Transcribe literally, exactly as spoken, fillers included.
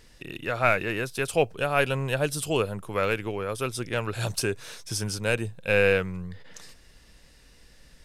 Jeg har, jeg, jeg, jeg tror, jeg har, et eller andet, jeg har altid troet, at han kunne være rigtig god. Jeg har også altid gerne vil have ham til, til Cincinnati. Øhm,